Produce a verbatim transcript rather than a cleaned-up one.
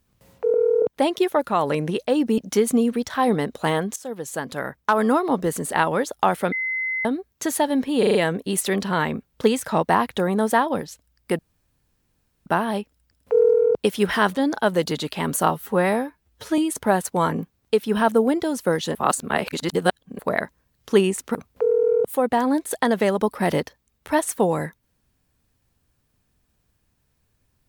Thank you for calling the A B Disney Retirement Plan Service Center. Our normal business hours are from eight a.m. to seven p.m. Eastern Time. Please call back during those hours. Goodbye. If you have none of the Digicam software, please press one. If you have the Windows version of software, please press For balance and available credit, press four.